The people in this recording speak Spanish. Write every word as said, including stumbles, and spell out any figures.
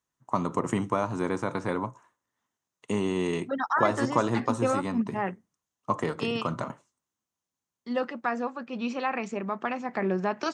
cuando por fin puedas hacer esa reserva, eh, Bueno, ah, ¿cuál es, cuál entonces es el aquí paso te voy a siguiente? contar. Ok, ok, Eh, contame. lo que pasó fue que yo hice la reserva para sacar los datos,